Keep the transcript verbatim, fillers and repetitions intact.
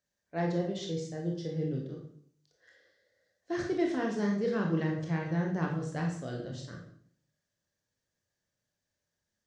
رجب ششصد و چهل و دو. وقتی به فرزندی قبولم کردن دوازده سال داشتم.